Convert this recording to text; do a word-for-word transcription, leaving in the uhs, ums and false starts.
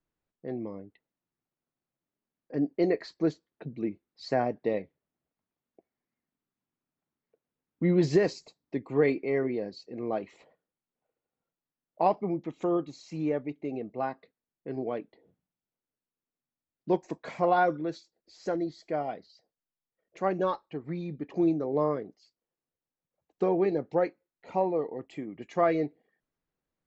in mind. An inexplicably sad day. We resist the gray areas in life. Often we prefer to see everything in black and white. Look for cloudless, sunny skies. Try not to read between the lines. Throw in a bright color or two to try and